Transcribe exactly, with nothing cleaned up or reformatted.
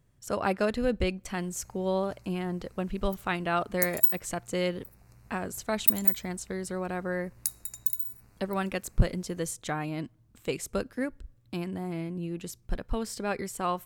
So I go to a Big Ten school, and when people find out they're accepted as freshmen or transfers or whatever, everyone gets put into this giant Facebook group, and then you just put a post about yourself